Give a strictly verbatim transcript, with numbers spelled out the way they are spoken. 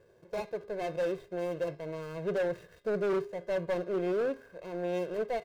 gyártók továbbra ismét ebben a videós stúdió setupban ülünk, ami nem